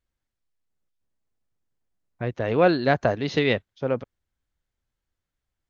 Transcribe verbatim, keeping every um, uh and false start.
Ahí está, igual ya está, lo hice bien. Solo